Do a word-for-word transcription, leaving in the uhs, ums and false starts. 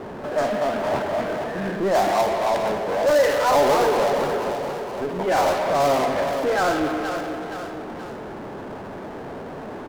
Yeah, I'll, I'll take that. Wait, I'll, oh, I'll, yeah, um, yeah,